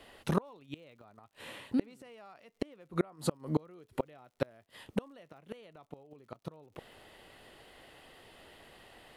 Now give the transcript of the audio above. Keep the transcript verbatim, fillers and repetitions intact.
Trolljägarna. Mm. Det vill säga ett tv-program som går ut på det att uh, de letar reda på olika troll.